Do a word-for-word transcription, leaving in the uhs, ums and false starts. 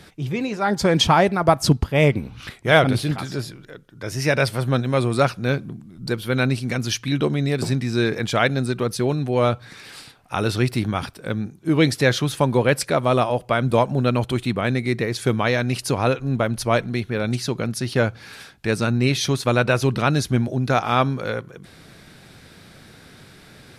ich will nicht sagen zu entscheiden, aber zu prägen. Ja, das, sind, das, das ist ja das, was man immer so sagt, ne? Selbst wenn er nicht ein ganzes Spiel dominiert, das sind diese entscheidenden Situationen, wo er alles richtig macht. Übrigens, der Schuss von Goretzka, weil er auch beim Dortmunder noch durch die Beine geht, der ist für Meier nicht zu halten. Beim zweiten bin ich mir da nicht so ganz sicher. Der Sané-Schuss, weil er da so dran ist mit dem Unterarm,